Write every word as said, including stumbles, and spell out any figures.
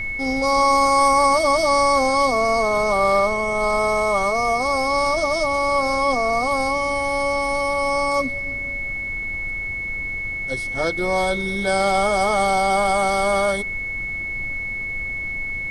الله أشهد أن لا